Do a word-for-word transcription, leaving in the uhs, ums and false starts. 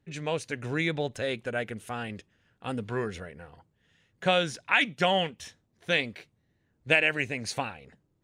most agreeable take that I can find on the Brewers right now. Because I don't think that everything's fine.